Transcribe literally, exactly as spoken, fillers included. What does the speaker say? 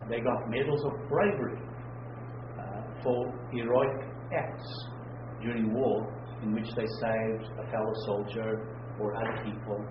They got medals of bravery uh, for heroic acts during war in which they saved a fellow soldier or other people